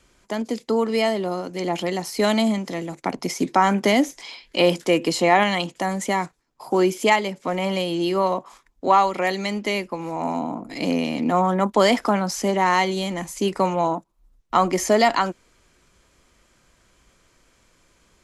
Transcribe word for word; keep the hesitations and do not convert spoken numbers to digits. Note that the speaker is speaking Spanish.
bastante turbia de, lo, de las relaciones entre los participantes, este, que llegaron a instancias judiciales, ponele, y digo, wow, realmente como eh, no, no podés conocer a alguien así como, aunque sola,